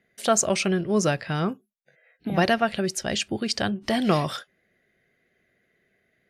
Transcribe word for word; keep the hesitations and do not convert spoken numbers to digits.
Das auch schon in Osaka. Ja. Wobei, da war, glaube ich, zweispurig dann dennoch.